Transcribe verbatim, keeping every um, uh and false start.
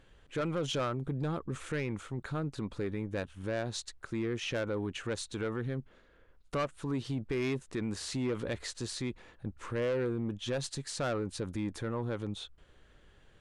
Jean Valjean could not refrain from contemplating that vast, clear shadow which rested over him. Thoughtfully he bathed in the sea of ecstasy and prayer in the majestic silence of the eternal heavens.